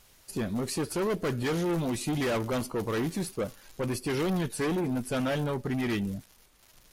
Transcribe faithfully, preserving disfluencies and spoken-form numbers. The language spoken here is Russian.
Мы всецело поддерживаем усилия афганского правительства по достижению целей национального примирения.